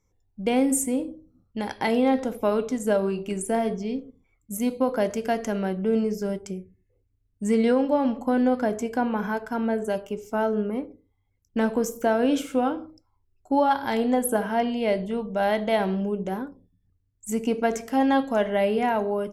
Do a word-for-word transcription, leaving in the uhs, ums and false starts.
Densi na aina tofauti za uigizaji zipo katika tamaduni zote. Ziliungwa mkono katika mahakama za kifalme na kustawishwa kuwa aina za hali ya juu baada ya muda, zikipatikana kwa raia wote.